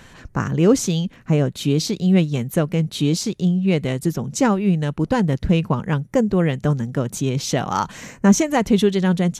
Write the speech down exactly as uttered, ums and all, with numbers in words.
把流行还有爵士音乐演奏跟爵士音乐的这种教育呢不断的推广，让更多人都能够接受啊。那现在推出这张专辑